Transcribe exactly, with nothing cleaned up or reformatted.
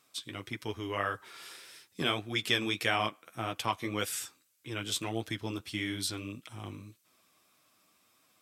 you know, people who are, you know, week in, week out, uh, talking with, you know, just normal people in the pews and, um,